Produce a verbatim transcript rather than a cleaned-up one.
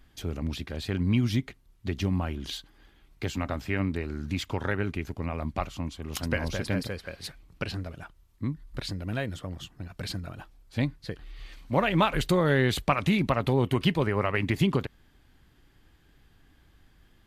de la música. Es el Music de John Miles, que es una canción del disco Rebel que hizo con Alan Parsons en los espera, años espera, setenta. Espera, espera, espera. Preséntamela. ¿Mm? Preséntamela y nos vamos. Venga, preséntamela. ¿Sí? Sí. Bueno, Aimar, esto es para ti y para todo tu equipo de Hora veinticinco.